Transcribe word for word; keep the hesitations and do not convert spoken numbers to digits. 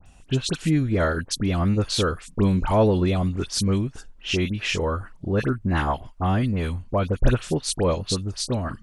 Just a few yards beyond the surf boomed hollowly on the smooth, shady shore, littered now, I knew, by the pitiful spoils of the storm.